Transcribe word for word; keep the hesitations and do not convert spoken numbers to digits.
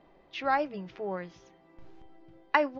driving force. I